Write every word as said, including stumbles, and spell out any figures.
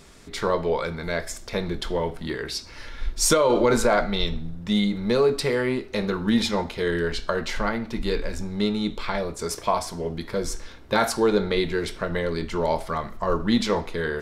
trouble in the next ten to twelve years. So what does that mean? The military and the regional carriers are trying to get as many pilots as possible because that's where the majors primarily draw from, are regional carriers.